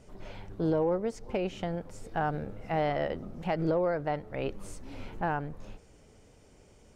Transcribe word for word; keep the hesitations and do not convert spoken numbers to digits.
Lower risk patients um, uh, had lower event rates. Um,